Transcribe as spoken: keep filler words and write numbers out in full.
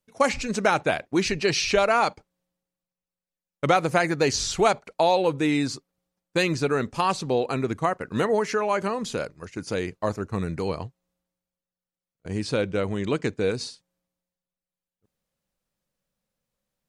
questions about that. We should just shut up about the fact that they swept all of these things that are impossible under the carpet. Remember what Sherlock Holmes said, or I should say Arthur Conan Doyle. He said, uh, when you look at this,